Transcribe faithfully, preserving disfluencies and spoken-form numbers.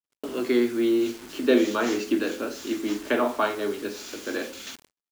Okay, we keep that in mind, we skip that first. If we cannot find, then we just circle that.